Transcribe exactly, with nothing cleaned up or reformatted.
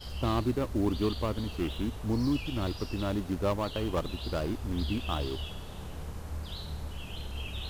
സ്ഥാപിത ഊർജോൽപാദന ശേഷി മുന്നൂറ്റി നാൽപ്പത്തിനാല് ജിഗാവാട്ടായി വർദ്ധിച്ചതായി നീതി ആയോഗ്.